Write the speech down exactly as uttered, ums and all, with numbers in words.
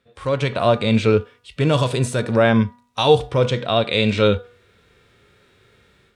Project Archangel. Ich bin noch auf Instagram, auch Project Archangel.